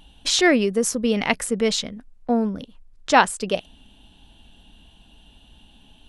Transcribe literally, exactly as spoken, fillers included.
Assure you this will be an exhibition only, just a game.